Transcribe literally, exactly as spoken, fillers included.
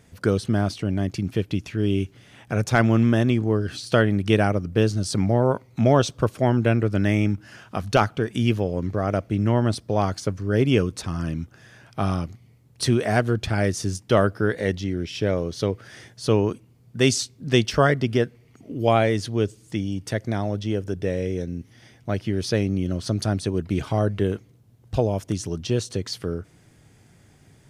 Ghostmaster in nineteen fifty-three, at a time when many were starting to get out of the business, and Mor- Morse performed under the name of Doctor Evil and brought up enormous blocks of radio time uh, to advertise his darker, edgier show. So, so they they tried to get wise with the technology of the day, and like you were saying, you know, sometimes it would be hard to pull off these logistics for